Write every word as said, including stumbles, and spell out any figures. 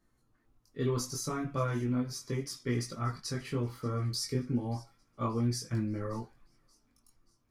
It was designed by United States-based architectural firm Skidmore, Owings and Merrill.